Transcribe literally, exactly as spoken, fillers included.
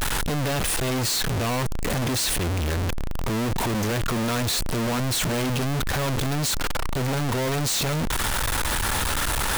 in that face dark and disfigured. Who could recognize the once radiant countenance of Llangorren's young